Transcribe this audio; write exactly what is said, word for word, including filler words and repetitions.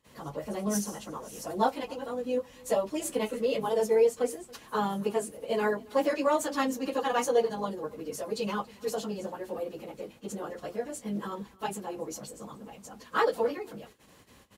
come up with, because I learned so much from all of you. So I love connecting with all of you. So please connect with me in one of those various places, um, because in our play therapy world, sometimes we can feel kind of isolated and alone in the work that we do. So reaching out through social media is a wonderful way to be connected, get to know other play therapists, and um, find some valuable resources along the way. So I look forward to hearing from you.